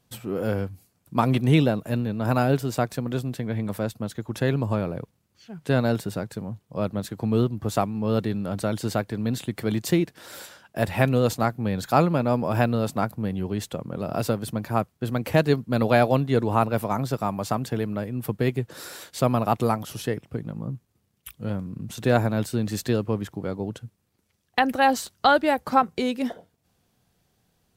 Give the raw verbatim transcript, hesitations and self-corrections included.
øh, mange i den helt anden ende, og han har altid sagt til mig, det er sådan en ting, der hænger fast, man skal kunne tale med høj og lav. Ja. Det har han altid sagt til mig, og at man skal kunne møde dem på samme måde, og det er en, han har altid sagt, det er en menneskelig kvalitet, at have noget at snakke med en skraldemand om, og have noget at snakke med en jurist om. Eller, altså, hvis man kan, hvis man kan det, manøvrere rundt i, og du har en referenceramme og samtaleemner inden for begge, så er man ret langt socialt på en eller anden måde. Um, så det har han altid insisteret på, at vi skulle være gode til. Andreas Odbjerg kom ikke